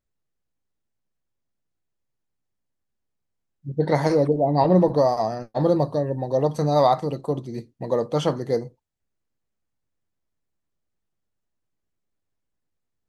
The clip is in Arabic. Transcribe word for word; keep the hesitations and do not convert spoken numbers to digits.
فكرة حلوة دي. أنا عمري ما جا- عمري ما جر- ما جربت إن أنا أبعت له ريكورد دي، ما جربتهاش قبل كده.